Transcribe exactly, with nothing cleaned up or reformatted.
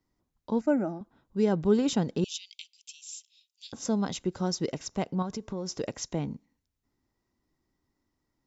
Overall, we are bullish on Asian equities, not so much because we expect multiples to expand.